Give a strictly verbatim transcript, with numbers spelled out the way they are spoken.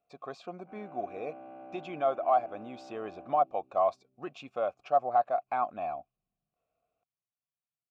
to Chris from the Bugle here. Did you know that I have a new series of my podcast, Richie Firth Travel Hacker, out now?